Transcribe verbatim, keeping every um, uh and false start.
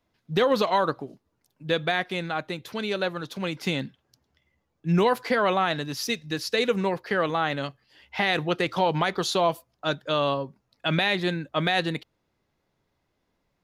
there was an article that back in, I think, twenty eleven or twenty ten, North Carolina, the city, the state of North Carolina had what they call Microsoft uh, uh, Imagine Imagine